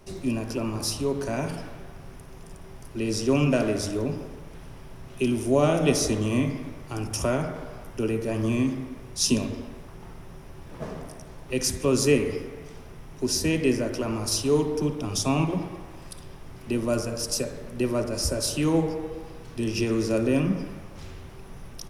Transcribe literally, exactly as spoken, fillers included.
une acclamation car, les yeux dans les yeux, ils voient le Seigneur en train de les gagner Sion. Exploser, pousser des acclamations tout ensemble, dévastation de Jérusalem,